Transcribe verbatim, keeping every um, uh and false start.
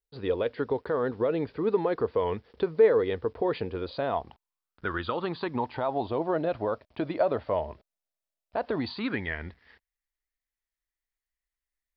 the electrical current running through the microphone to vary in proportion to the sound. The resulting signal travels over a network to the other phone. At the receiving end,